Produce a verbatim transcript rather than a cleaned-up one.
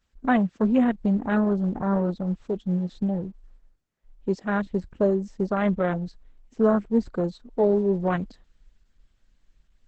Ay, for he had been hours and hours on foot in the snow. His hat, his clothes, his eyebrows, his large whiskers, all were white.